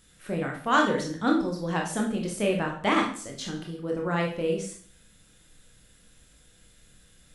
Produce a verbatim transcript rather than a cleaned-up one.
"Afraid our fathers and uncles will have something to say about that," said Chunky with a wry face.